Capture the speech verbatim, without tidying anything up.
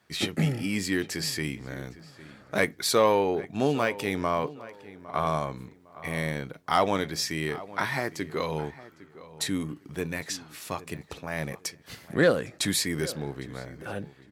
it should be easier to see, man. Like, so Moon Knight came out, um, and I wanted to see it. I had to go to the next fucking planet. Really? To see this movie, man. Uh,